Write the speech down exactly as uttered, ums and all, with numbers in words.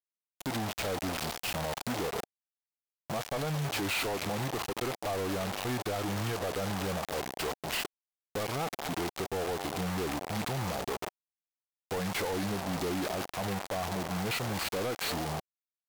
رویکرد زیستشناسی داره. مثلا اینکه شادمانی به خاطر فرآیندهای درونی بدن یه نفر ایجاد میشه و ربطی به اتفاقات دنیای بیرون نداره. با اینکه آیین بودایی از همون فهم و بینش مشترک شروع